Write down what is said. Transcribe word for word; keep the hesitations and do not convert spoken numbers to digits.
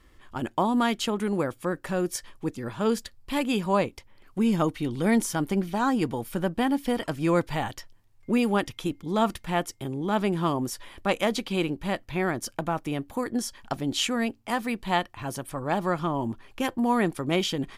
on All My Children Wear Fur Coats with your host, Peggy Hoyt. We hope you learned something valuable for the benefit of your pet. We want to keep loved pets in loving homes by educating pet parents about the importance of ensuring every pet has a forever home. Get more information